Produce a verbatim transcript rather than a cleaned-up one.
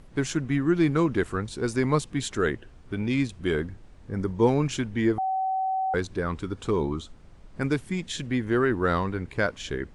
There should be really no difference, as they must be straight, the knees big, and the bone should be of size down to the toes, and the feet should be very round and cat-shaped.